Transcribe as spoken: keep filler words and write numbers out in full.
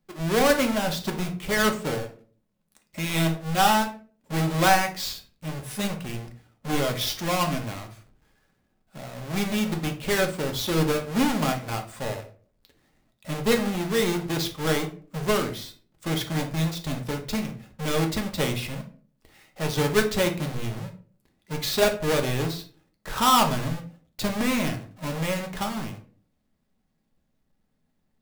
warning us to be careful and not relax in thinking we are strong enough. Uh, we need to be careful so that we might not fall. And then we read this great verse, First Corinthians ten thirteen. No temptation has overtaken you except what is common to man or mankind.